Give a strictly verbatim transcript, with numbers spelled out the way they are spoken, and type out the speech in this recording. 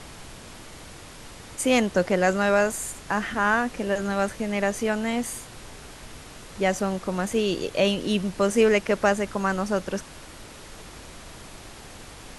Siento que las nuevas, ajá, que las nuevas generaciones ya son como así, e imposible que pase como a nosotros.